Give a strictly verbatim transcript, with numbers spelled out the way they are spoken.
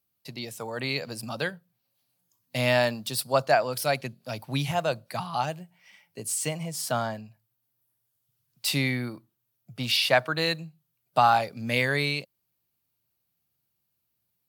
to the authority of his mother and just what that looks like. That like we have a God that sent his son to be shepherded by Mary